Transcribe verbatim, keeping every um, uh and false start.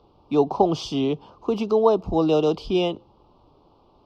有空时会去跟外婆聊聊天。